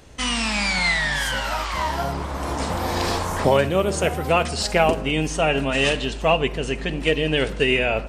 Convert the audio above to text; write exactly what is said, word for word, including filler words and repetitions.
Well, I noticed I forgot to scout the inside of my edges, probably because I couldn't get in there with the uh,